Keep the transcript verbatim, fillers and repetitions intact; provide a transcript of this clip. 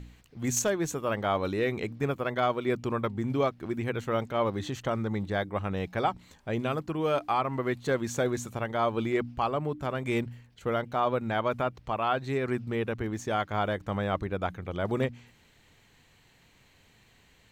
විස්සයි විස්ස තරංගාවලියෙන් එක්දින තරංගාවලිය තුනට බිඳුවක් විදිහට ශ්‍රී ලංකාව විශිෂ්ටාන්දමින් ජයග්‍රහණය කළා. අයින් අනතුරුව ආරම්භ වෙච්ච විස්සයි විස්ස තරංගාවලියේ පළමු තරඟයෙන් ශ්‍රී ලංකාව නැවතත් පරාජය රිද්මයට පිවිසි ආකාරයක් තමයි අපිට දක්නට ලැබුණේ.